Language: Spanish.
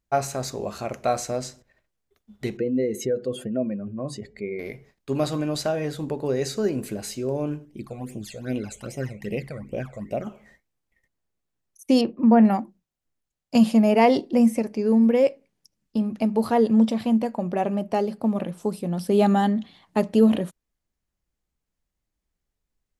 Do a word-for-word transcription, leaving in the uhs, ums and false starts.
tasas o bajar tasas depende de ciertos fenómenos, ¿no? Si es que tú más o menos sabes un poco de eso, de inflación y cómo funcionan las tasas de interés, que me puedas contar. Sí, bueno, en general la incertidumbre im- empuja a mucha gente a comprar metales como refugio, ¿no? Se llaman activos refugio.